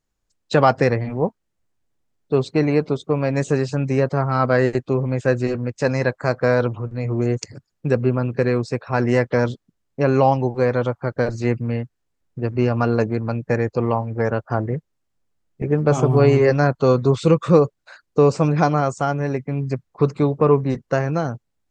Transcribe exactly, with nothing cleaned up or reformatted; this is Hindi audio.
चबाते रहें वो। तो उसके लिए तो उसको मैंने सजेशन दिया था, हाँ भाई तू हमेशा जेब में चने रखा कर भुने हुए, जब भी मन करे उसे खा लिया कर। या लौंग वगैरह रखा कर जेब में, जब भी अमल लगे मन करे तो लौंग वगैरह खा ले। लेकिन बस अब वही हाँ है ना, तो दूसरों को तो समझाना आसान है, लेकिन जब खुद के ऊपर वो बीतता है ना,